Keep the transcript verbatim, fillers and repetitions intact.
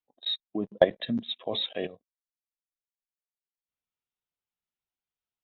With items for sale.